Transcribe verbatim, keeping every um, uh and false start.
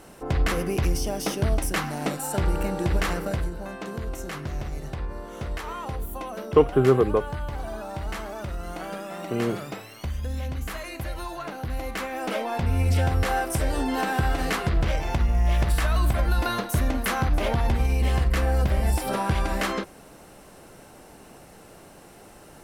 Baby, it's your show tonight, so we can do whatever you want to tonight. Çok güzel bunda. Hmm.